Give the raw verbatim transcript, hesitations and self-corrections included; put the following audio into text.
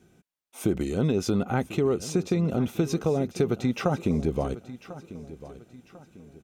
Fibion is an accurate sitting and physical activity tracking device.